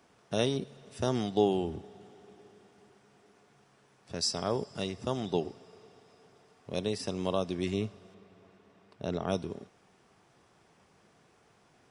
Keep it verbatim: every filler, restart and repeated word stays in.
أي فامضوا، فاسعوا أي فامضوا، وليس المراد به العدو.